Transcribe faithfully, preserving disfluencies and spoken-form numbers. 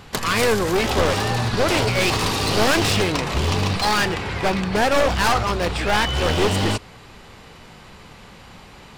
Iron Reaper putting a crunching on the metal out on the track for his